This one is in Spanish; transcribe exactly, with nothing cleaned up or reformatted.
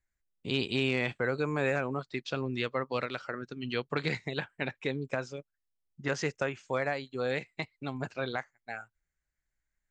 Y, y espero que me des algunos tips algún día para poder relajarme también yo, porque la verdad que en mi caso, yo si estoy fuera y llueve, no me relaja nada.